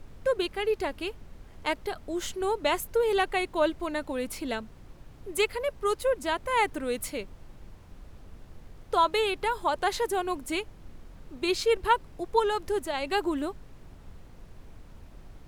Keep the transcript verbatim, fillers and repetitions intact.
ছোট্ট বেকারিটাকে একটা উষ্ণ, ব্যস্ত এলাকায় কল্পনা করেছিলাম যেখানে প্রচুর যাতায়াত রয়েছে, তবে এটা হতাশাজনক যে বেশিরভাগ উপলব্ধ জায়গাগুলো